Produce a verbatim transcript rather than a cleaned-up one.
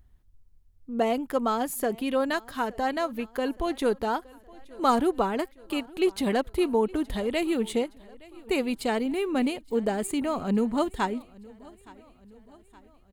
બેંકમાં સગીરોના ખાતાના વિકલ્પો જોતાં, મારું બાળક કેટલી ઝડપથી મોટું થઈ રહ્યું છે, તે વિચારીને મને ઉદાસીનો અનુભવ થાય.